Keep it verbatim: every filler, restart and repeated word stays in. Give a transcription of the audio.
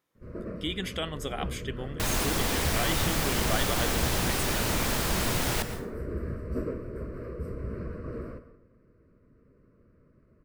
Gegenstand unserer Abstimmung ist somit die Streichung oder die Beibehaltung des Mäzenantrags.